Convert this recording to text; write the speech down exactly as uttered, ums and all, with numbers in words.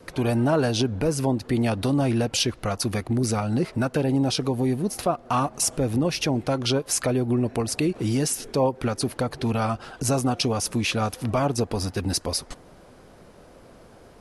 które należy bez wątpienia do najlepszych placówek muzealnych na terenie naszego województwa, a z pewnością także w skali ogólnopolskiej jest to placówka, która zaznaczyła swój ślad w bardzo pozytywny sposób.